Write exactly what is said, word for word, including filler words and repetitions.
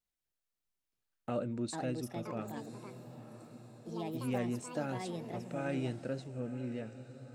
Ah, en busca de en su busca de su papá. papá. Y ahí Y está ahí su está papá y su entra su papá y familia. entra su familia.